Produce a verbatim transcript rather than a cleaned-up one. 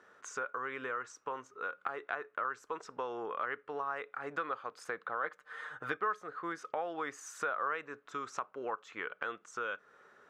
It's a really respons- uh, I, I, a responsible reply. I don't know how to say it correct. The person who is always uh, ready to support you and uh,